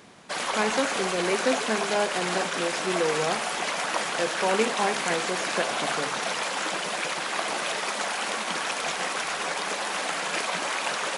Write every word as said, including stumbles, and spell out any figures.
Prices in the latest tender ended mostly lower as falling oil prices spurred offers.